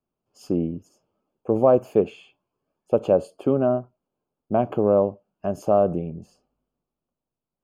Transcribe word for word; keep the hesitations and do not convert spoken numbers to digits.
seas provide fish such as tuna, mackerel, and sardines.